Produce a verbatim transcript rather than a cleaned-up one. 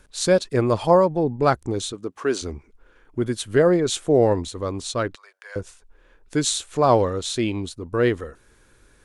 set in the horrible blackness of the prison, with its various forms of unsightly death, this flower seems the braver.